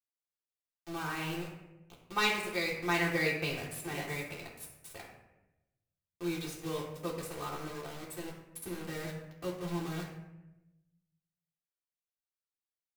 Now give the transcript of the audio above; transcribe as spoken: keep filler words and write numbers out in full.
Mine, mine is a very, mine are very famous. Mine yes. are very famous. So we just will focus a lot on the lowlands and some of their Oklahoma